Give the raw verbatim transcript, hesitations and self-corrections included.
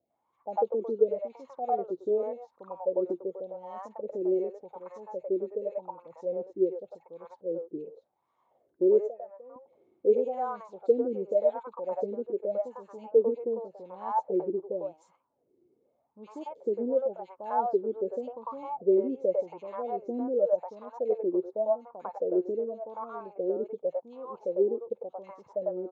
tanto por sus beneficios para los usuarios como por las oportunidades empresariales que ofrece el sector de telecomunicaciones y otros sectores productivos. Por esta razón, es de la administración de iniciar la recuperación de frecuencias de cinco G concesionadas al Grupo ENSE. MISIP, según lo proyectado en su Grupo cinco G, realiza y seguirá realizando las acciones que le corresponden para establecer un entorno habilitador equitativo y seguro que potencie esta nueva